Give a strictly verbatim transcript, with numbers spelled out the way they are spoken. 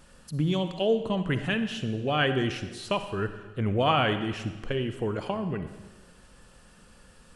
It's beyond all comprehension why they should suffer and why they should pay for the harmony.